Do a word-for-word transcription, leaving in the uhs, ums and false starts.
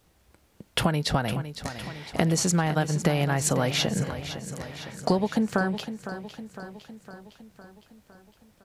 twenty twenty, and this is my eleventh day in isolation. Global confirmed.